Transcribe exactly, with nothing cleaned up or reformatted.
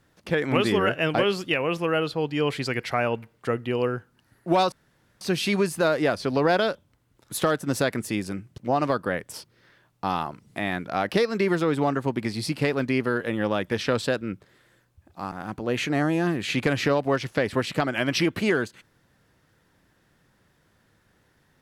Caitlin what is Lore- and what I, is yeah, what is Loretta's whole deal? She's like a child drug dealer. Well, so she was the yeah. So Loretta starts in the second season, one of our greats. Um, and uh, Caitlin Deaver's always wonderful because you see Caitlin Deaver and you're like, this show's set in uh, Appalachian area. Is she gonna show up? Where's her face? Where's she coming? And then she appears.